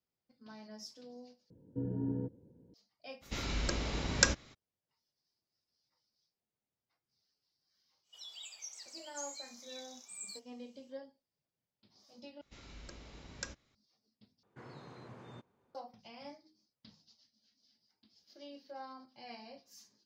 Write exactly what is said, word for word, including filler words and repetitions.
minus two x. Okay, now consider the second integral. Integral of n free from x